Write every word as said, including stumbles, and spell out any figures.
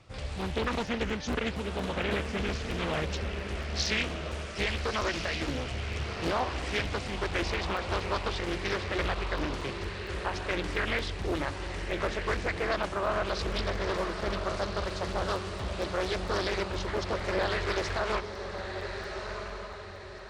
Montoro Moción de Censura dijo que convocaría elecciones y no lo ha hecho. Sí, ciento noventa y uno. No, ciento cincuenta y seis más dos votos emitidos telemáticamente. Abstenciones, una. En consecuencia quedan aprobadas las enmiendas de devolución y por tanto rechazado el proyecto de ley de presupuestos generales del Estado